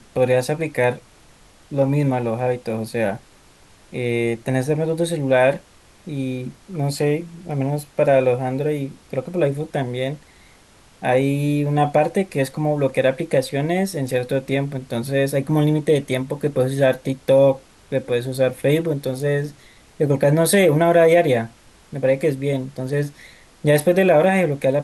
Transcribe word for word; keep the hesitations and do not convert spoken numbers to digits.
podrías aplicar lo mismo a los hábitos, o sea, eh, tenés de pronto tu celular y no sé, al menos para los Android, creo que para el iPhone también, hay una parte que es como bloquear aplicaciones en cierto tiempo, entonces hay como un límite de tiempo que puedes usar TikTok, que puedes usar Facebook, entonces le colocas, no sé, una hora diaria, me parece que es bien, entonces ya después de la hora de bloquear la